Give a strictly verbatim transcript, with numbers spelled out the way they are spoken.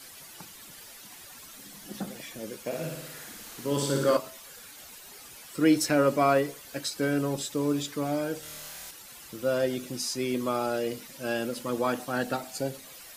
Show a bit better. We've also got three terabyte external storage drive. There you can see my, uh, that's my Wi-Fi adapter.